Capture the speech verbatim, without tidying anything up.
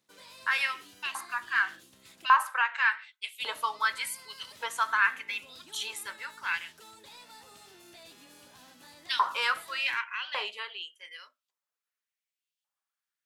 Aí eu passo pra cá, passo pra cá. Minha filha, foi uma disputa. O pessoal tava que nem mundiça, viu, Clara? Não, eu fui a, a Lady ali, entendeu?